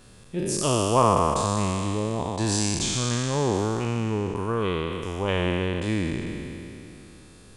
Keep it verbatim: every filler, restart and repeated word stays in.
It's one turning over away.